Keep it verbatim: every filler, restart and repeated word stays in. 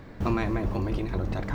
ไม่ไม่ผมไม่กินอาหารรสจัดครับ